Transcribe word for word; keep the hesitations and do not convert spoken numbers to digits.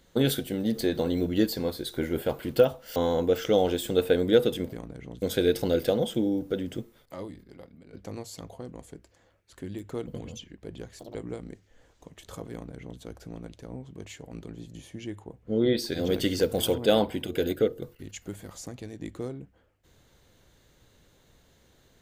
Oui, parce que tu me dis, t'es dans l'immobilier, c'est moi, c'est ce que je veux faire plus tard. Un bachelor en gestion d'affaires immobilières, toi, tu me Et en agence de conseilles d'être en alternance ou pas du tout? Ah oui, la- l'alternance c'est incroyable en fait. Parce que l'école, bon, je, dis- je vais pas dire que c'est blabla, mais quand tu travailles en agence directement en alternance, bah tu rentres dans le vif du sujet quoi. Oui, c'est Et un métier direct qui sur le s'apprend sur le terrain, terrain plutôt qu'à l'école, quoi. et, et tu peux faire cinq années d'école,